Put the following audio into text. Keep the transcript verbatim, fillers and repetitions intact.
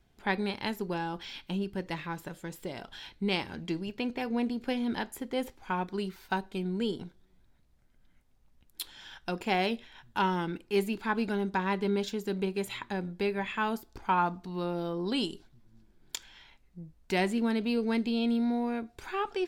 pregnant as well, and he put the house up for sale. Now, do we think that Wendy put him up to this? Probably fucking Lee. Okay, um, is he probably going to buy Demetrius a biggest, a bigger house? Probably. Does he want to be with Wendy anymore? Probably